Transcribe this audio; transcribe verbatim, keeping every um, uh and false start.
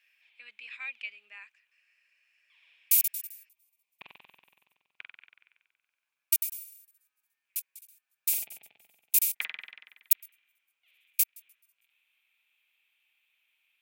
It would be hard getting back.